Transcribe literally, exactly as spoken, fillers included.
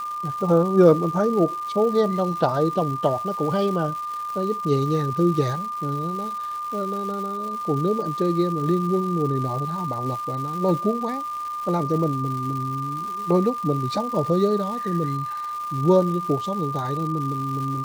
Có thể giờ mình thấy một số game nông trại trồng trọt nó cũng hay mà, nó giúp nhẹ nhàng thư giãn, rồi nó nó nó nó nó còn nếu mà anh chơi game mà Liên Quân đồ này nọ thì nó bạo lực và nó lôi cuốn quá, nó làm cho mình mình mình đôi lúc mình bị sống vào thế giới đó thì mình, mình quên cái cuộc sống hiện tại thôi, mình mình mình mình